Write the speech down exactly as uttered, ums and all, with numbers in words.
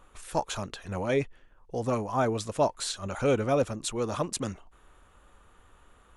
fox hunt in a way, although I was the fox and a herd of elephants were the huntsmen.